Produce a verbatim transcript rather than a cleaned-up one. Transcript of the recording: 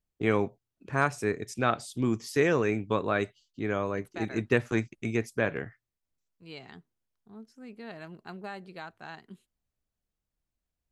you know, past it, it's not smooth sailing, but like, you know, like it, it definitely it gets better. Yeah. Well, it's really good. I'm I'm glad you got that.